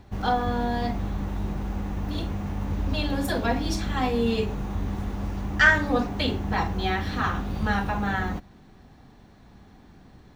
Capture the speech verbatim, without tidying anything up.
เออพี่มินรู้สึกว่าพี่ชัยอ้างรถติดแบบนี้ค่ะมาประมาณ